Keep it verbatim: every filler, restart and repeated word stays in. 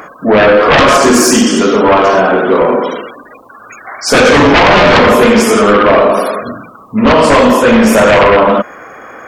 where Christ is seated at the right hand of God. So to rely on things that are above, not on things that are on